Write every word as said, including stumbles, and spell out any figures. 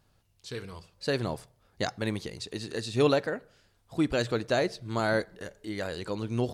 zeven komma vijf. zeven komma vijf. Ja, ben ik met je eens. Het is, het is heel lekker. Goede prijs-kwaliteit. Maar ja, je kan natuurlijk nog